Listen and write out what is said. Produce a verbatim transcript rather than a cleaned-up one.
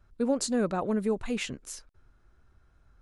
We want to know about one of your patients.